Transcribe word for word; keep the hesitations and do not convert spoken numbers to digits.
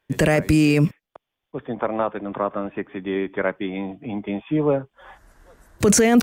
терапії. Пацієнт